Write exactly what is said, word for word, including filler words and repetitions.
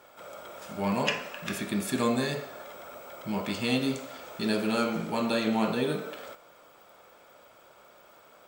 Why not? If it can fit on there, it might be handy. You never know, one day you might need it.